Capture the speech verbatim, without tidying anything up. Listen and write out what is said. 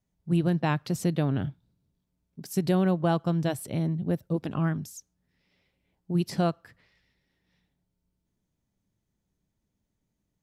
we went back to Sedona. Sedona welcomed us in with open arms. We took